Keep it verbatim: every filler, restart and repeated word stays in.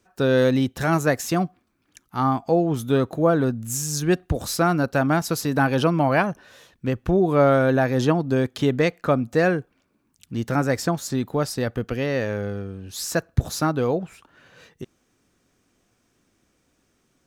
Euh, les transactions en hausse de quoi? Là, dix-huit pour cent notamment. Ça, c'est dans la région de Montréal. Mais pour euh, la région de Québec comme telle, les transactions, c'est quoi? C'est à peu près euh, sept pour cent de hausse.